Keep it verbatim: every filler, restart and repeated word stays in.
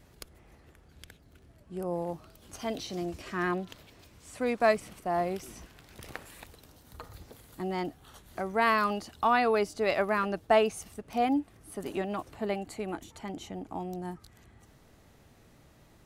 your tensioning cam through both of those, and then around, I always do it around the base of the pin so that you're not pulling too much tension on the